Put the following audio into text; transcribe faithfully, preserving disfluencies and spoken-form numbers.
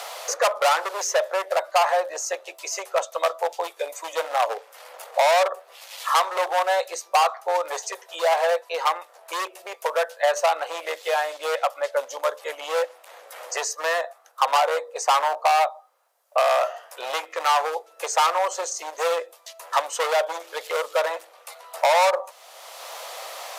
इसका ब्रांड भी सेपरेट रखा है जिससे कि किसी कस्टमर को कोई कंफ्यूजन ना हो। और हम लोगों ने इस बात को निश्चित किया है कि हम एक भी प्रोडक्ट ऐसा नहीं लेके आएंगे अपने कंज्यूमर के लिए जिसमें हमारे किसानों का आ, लिंक ना हो। किसानों से सीधे हम सोयाबीन प्रोक्योर करें और